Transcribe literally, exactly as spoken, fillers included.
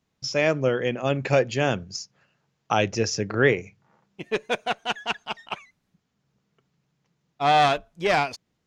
Sandler in Uncut Gems. I disagree. uh, yeah.